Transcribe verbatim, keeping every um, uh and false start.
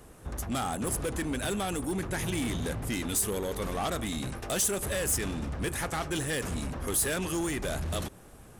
مع نخبة من ألمع نجوم التحليل في مصر والوطن العربي: أشرف قاسم، مدحت عبد الهادي، حسام غويبة، أبو